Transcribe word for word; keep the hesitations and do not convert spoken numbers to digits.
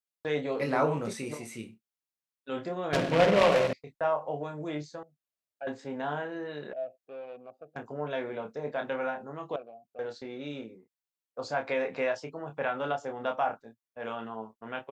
sé, yo, En yo la lo uno, sí, sí, último, sí. lo último que me acuerdo es que está Owen Wilson. Al final, este, no sé, están como en la biblioteca, de verdad, no me acuerdo, pero sí, o sea, quedé, quedé así como esperando la segunda parte, pero no, no me acuerdo.